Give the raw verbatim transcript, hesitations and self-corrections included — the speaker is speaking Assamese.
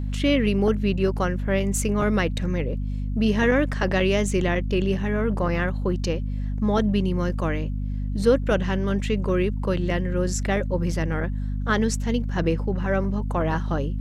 প্ৰধানমন্ত্ৰীয়ে ৰিম'ট ভিডিঅ' কনফাৰেন্সিঙৰ মাধ্যমেৰে বিহাৰৰ খাগাৰিয়া জিলাৰ তেলিহাৰৰ গঁঞাৰ সৈতে মত বিনিময় কৰে, য'ত প্ৰধানমন্ত্ৰী গৰীব কল্যাণ ৰোজগাৰ অভিযানৰ আনুষ্ঠানিকভাৱে শুভাৰম্ভ কৰা হয়।